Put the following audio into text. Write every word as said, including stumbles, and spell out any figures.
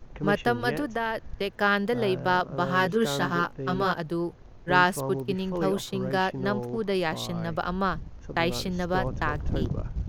ꯃꯇꯝ Commission yet? ꯑꯗꯨꯗ ꯗꯦꯛꯀꯥꯟꯗ ꯂꯩꯕ Uh, I Bahadur Shah understand that ꯑꯃ the ꯑꯗꯨ wind farm will ꯔꯥꯖꯄꯨꯠꯀꯤ be fully ꯅꯤꯡꯊꯧꯁꯤꯡꯒ operational ꯅꯝꯐꯨꯗ by ꯌꯥꯁꯤꯟꯅꯕ ꯑꯃ Sabharwal's ꯇꯥꯏꯁꯤꯟꯅꯕ start of ꯇꯥꯈꯤ꯫ October.